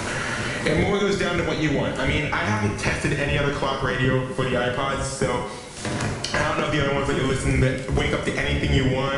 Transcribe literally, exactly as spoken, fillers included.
And more goes down to what you want. I mean, I haven't tested any other clock radio for the iPods, so I don't know if the other ones that you're listening that wake up to anything you want.